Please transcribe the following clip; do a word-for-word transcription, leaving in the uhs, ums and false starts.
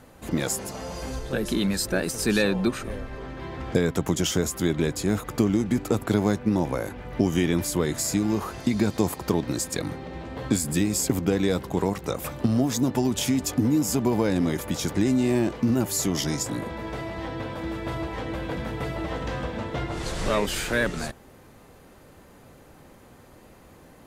мест. Такие места исцеляют душу. Это путешествие для тех, кто любит открывать новое, уверен в своих силах и готов к трудностям. Здесь, вдали от курортов, можно получить незабываемые впечатления на всю жизнь. Волшебно.